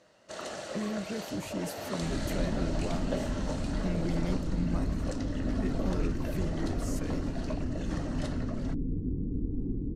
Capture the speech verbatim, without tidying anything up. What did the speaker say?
Uh, refugees from the tribal ones, and we need money, the other villagers say.